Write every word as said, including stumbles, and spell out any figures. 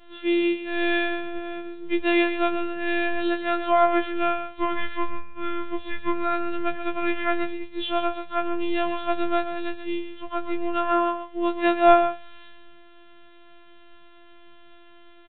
الإشارة القانونية والخدمات التي تقدمونها وكذا.